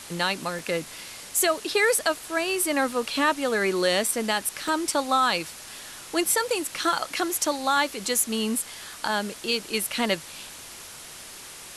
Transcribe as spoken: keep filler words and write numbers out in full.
night market. So here's a phrase in our vocabulary list, and that's come to life. When something co- comes to life, it just means um, it is kind of